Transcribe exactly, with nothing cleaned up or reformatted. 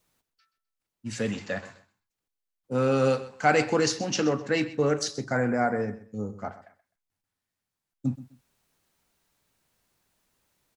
diferite, care corespund celor trei părți pe care le are cartea.